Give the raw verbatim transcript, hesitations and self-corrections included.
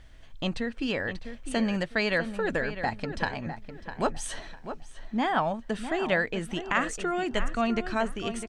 Interfered, Interfered, sending the freighter sending further, freighter back, further in time. back in time. Whoops. Whoops. Now, the freighter now, is the, the asteroid is the that's going to cause the extinction